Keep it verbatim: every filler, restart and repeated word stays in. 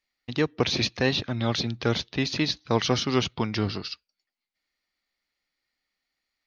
Ella persisteix en els intersticis dels ossos esponjosos.